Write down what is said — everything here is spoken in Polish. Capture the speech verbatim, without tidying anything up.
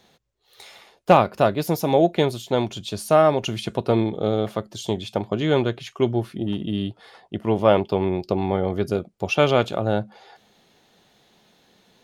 Tak, tak, jestem samoukiem, zaczynałem uczyć się sam. Oczywiście potem, e, faktycznie gdzieś tam chodziłem do jakichś klubów i i i próbowałem tą tą moją wiedzę poszerzać, ale